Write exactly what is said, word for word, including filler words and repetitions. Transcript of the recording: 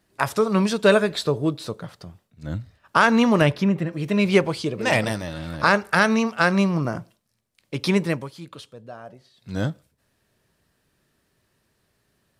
Αυτό νομίζω το έλεγα και στο Woodstock αυτό. Ναι. Αν ήμουνα εκείνη την. Γιατί είναι η ίδια εποχή, ρε παιδί. Ναι, ναι, ναι, ναι, ναι. Αν, αν, αν ήμουνα εκείνη την εποχή εικοσιπεντάρης. Ναι.